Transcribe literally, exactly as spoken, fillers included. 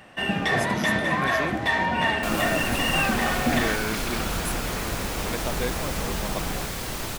Est-ce que je suis imagé euh, je vais mettre intéressant et ça rejoint partout.